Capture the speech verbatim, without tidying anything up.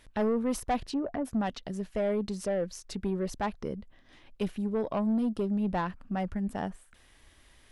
I will respect you as much as a fairy deserves to be respected, if you will only give me back my princess."